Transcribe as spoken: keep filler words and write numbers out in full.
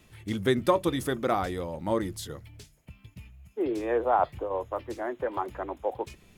il ventotto di febbraio, Maurizio. Sì, esatto, praticamente mancano poco